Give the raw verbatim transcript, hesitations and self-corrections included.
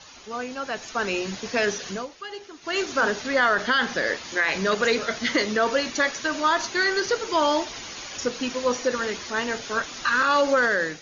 Well, you know, that's funny because nobody complains about a three-hour concert. Right. Nobody nobody checks their watch during the Super Bowl, so people will sit in a recliner for hours.